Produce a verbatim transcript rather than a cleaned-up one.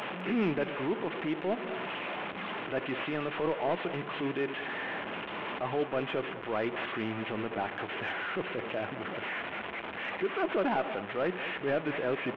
that group of people that you see on the photo also included a whole bunch of bright screens on the back of their, of their camera. Because that's what happens, right? We have this L C